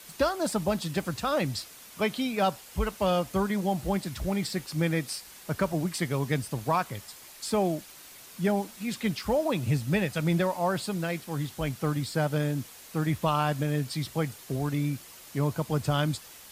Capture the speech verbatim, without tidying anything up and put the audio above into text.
done this a bunch of different times. Like he uh, put up uh, thirty-one points in twenty-six minutes a couple weeks ago against the Rockets. So, you know, he's controlling his minutes. I mean, there are some nights where he's playing thirty-seven, thirty-five minutes. He's played forty, you know, a couple of times.